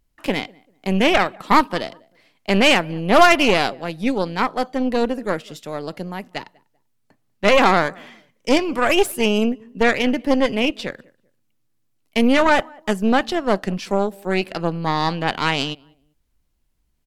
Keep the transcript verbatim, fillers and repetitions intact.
in it, and they are confident, and they have no idea why you will not let them go to the grocery store looking like that. They are embracing their independent nature. And you know what? As much of a control freak of a mom that I am,